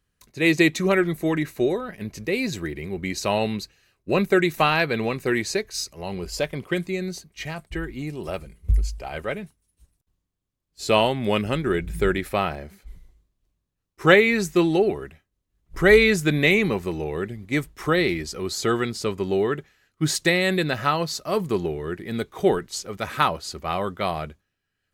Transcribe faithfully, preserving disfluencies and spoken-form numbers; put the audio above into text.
Today is day two hundred forty-four, and today's reading will be Psalms one thirty-five and one thirty-six, along with Second Corinthians chapter eleven. Let's dive right in. Psalm one thirty-five. Praise the Lord. Praise the name of the Lord. Give praise, O servants of the Lord, who stand in the house of the Lord, in the courts of the house of our God.